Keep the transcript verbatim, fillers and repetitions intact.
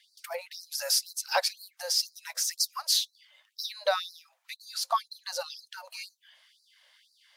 ready to use this. Let's actually use this in the next six months. And uh, big use content is a long-term game.